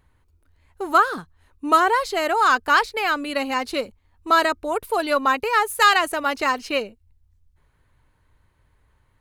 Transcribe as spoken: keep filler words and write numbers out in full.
વાહ! મારા શેરો આકાશને આંબી રહ્યા છે! મારા પોર્ટફોલિયો માટે આ સારા સમાચાર છે.